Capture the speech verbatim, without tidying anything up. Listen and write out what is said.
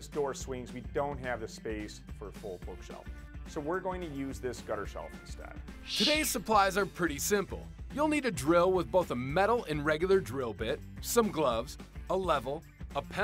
This door swings, we don't have the space for a full bookshelf. So we're going to use this gutter shelf instead. Today's supplies are pretty simple. You'll need a drill with both a metal and regular drill bit, some gloves, a level, a pencil,